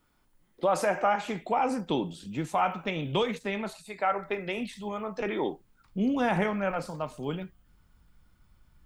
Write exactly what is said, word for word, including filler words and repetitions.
Tu acertaste quase todos. De fato, tem dois temas que ficaram pendentes do ano anterior. Um é a reoneração da folha,